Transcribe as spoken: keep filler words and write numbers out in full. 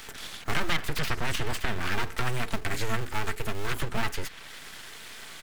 Robert Fico sa konečne dostal na adaptovanie ako prezident, ale takéto manipulácie